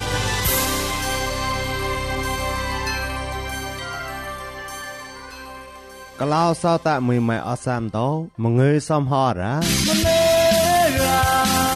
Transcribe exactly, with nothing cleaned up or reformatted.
ก็เล่าเศร้าแต่มือไม่อสามโตมึงเงยซ้อมหอดอ่ะ